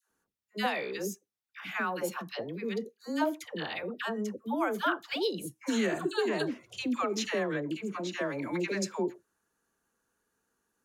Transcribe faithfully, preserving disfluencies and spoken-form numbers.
knows how this happened, we would love to know, and more of that, please. Yeah, yeah. Keep on sharing, keep on sharing, and we're going to talk